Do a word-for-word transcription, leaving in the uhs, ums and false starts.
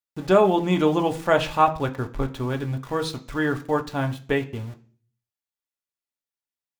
The dough will need a little fresh hop liquor put to it in the course of three or four times baking.